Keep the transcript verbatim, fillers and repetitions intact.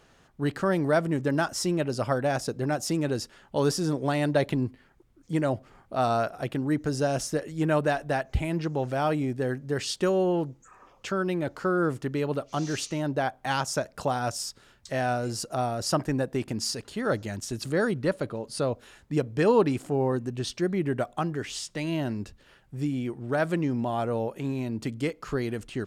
recurring revenue, they're not seeing it as a hard asset. They're not seeing it as, oh, this isn't land I can, you know, uh, I can repossess. That, you know, that that tangible value. They're they're still turning a curve to be able to understand that asset class as uh, something that they can secure against. It's very difficult. So the ability for the distributor to understand the revenue model and to get creative, to your